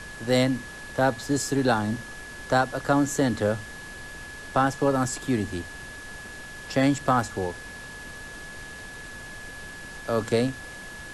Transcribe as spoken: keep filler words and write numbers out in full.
Then tap this three line, tap Account Center, Password and Security. Change password. Okay.